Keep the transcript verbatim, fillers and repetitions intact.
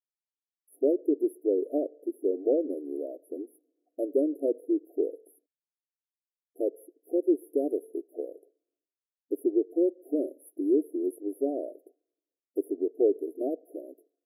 Swipe the display up to show more menu options, and then touch Report. Touch Cover Status Report. If the report prints, the issue is resolved. If the report does not print,